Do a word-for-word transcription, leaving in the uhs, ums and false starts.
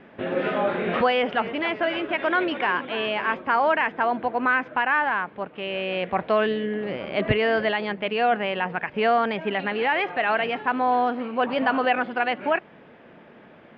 Pues la Oficina de Desobediencia Económica eh, hasta ahora estaba un poco más parada porque por todo el, el periodo del año anterior de las vacaciones y las navidades, pero ahora ya estamos volviendo a movernos otra vez fuerte.